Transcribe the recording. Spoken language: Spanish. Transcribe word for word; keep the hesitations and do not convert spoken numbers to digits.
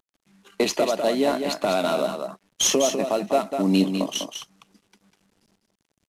Esta batalla está ganada. Solo hace falta unirnos.